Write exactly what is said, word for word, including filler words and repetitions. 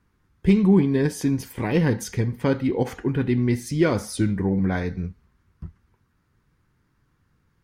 Pinguine sind Freiheitskämpfer, die oft unter dem Messias-Syndrom leiden.